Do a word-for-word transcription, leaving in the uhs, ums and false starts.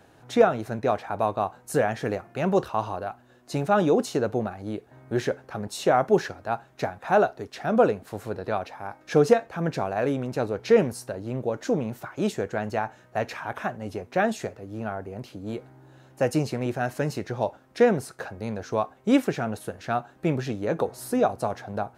这样一份调查报告自然是两边不讨好的，警方尤其的不满意。于是他们锲而不舍地展开了对 Chamberlain 夫妇的调查。首先，他们找来了一名叫做 James 的英国著名法医学专家来查看那件沾血的婴儿连体衣。在进行了一番分析之后， James 肯定地说，衣服上的损伤并不是野狗撕咬造成的，